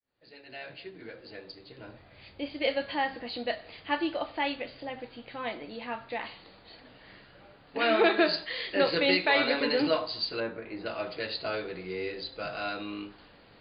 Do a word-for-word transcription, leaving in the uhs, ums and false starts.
As in how it should be represented, you know. This is a bit of a personal question, but have you got a favourite celebrity client that you have dressed? Well, there's, there's a big one. I mean, there's lots of celebrities that I've dressed over the years, but um,